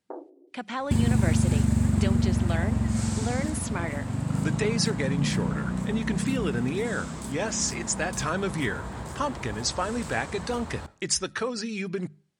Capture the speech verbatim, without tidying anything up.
Capella University. Don't just learn, learn smarter. The days are getting shorter, and you can feel it in the air. Yes, it's that time of year. Pumpkin is finally back at Dunkin'. It's the cozy you've been